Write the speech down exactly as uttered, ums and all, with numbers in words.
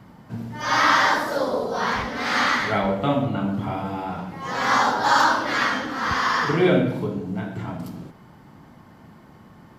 เข้าสู่วันหน้าเราต้องนำพาเราต้องนำพาเรื่องคุณธรรม